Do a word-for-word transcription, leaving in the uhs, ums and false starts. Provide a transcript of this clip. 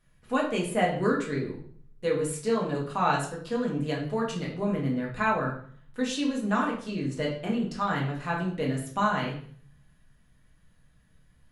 If what they said were true, there was still no cause for killing the unfortunate woman in their power, for she was not accused at any time of having been a spy.